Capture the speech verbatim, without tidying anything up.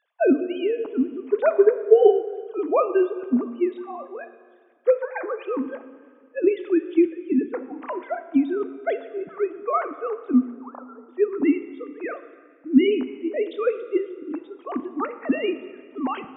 Over the years, we have put up with it all, the wonders of Nokia's hardware. But for how much longer? At least with stupid units of contract users basically free by themselves to whenever they feel the need for something else. Me, the A two eight is the unit of my headache. My